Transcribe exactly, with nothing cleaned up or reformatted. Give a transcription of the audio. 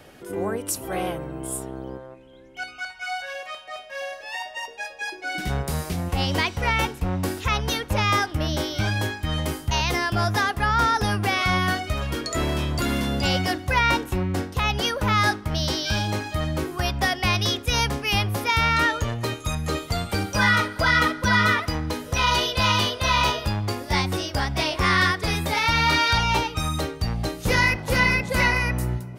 for its friends. Hey, my friends, can you tell me? Animals are all around. Hey, good friends, can you help me with the many different sounds? Quack, quack, quack, neigh, neigh, neigh. Let's see what they have to say. Chirp, chirp, chirp,